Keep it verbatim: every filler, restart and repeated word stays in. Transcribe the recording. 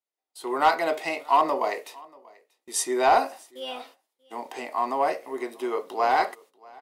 So we're not going to paint on the white. You see that? Yeah. Don't paint on the white. We're going to do it black,